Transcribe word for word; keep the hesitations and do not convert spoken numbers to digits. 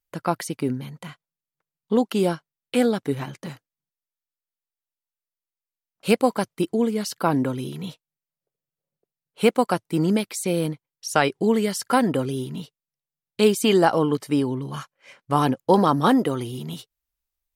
kautta kaksikymmentä. Lukija Ella Pyhältö. Hepokatti uljas kandoliini. Hepokatti nimekseen sai uljas kandoliini. Ei sillä ollut viulua, vaan oma mandoliini.